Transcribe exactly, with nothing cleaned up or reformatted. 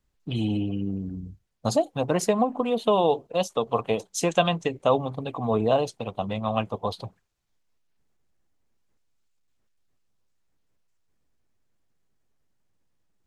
Y no sé, me parece muy curioso esto, porque ciertamente da un montón de comodidades, pero también a un alto costo.